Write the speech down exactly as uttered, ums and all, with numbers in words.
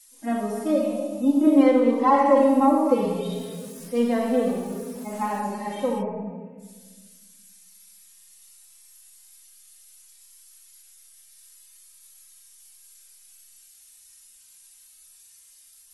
Para você, em primeiro lugar, seria um mau trecho. Você já viu essa raça de cachorro?